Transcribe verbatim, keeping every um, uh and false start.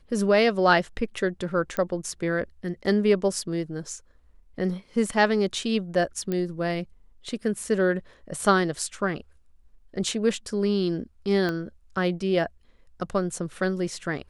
His way of life pictured to her troubled spirit an enviable smoothness, and his having achieved that smooth way she considered a sign of strength, and she wished to lean in idea upon some friendly strength.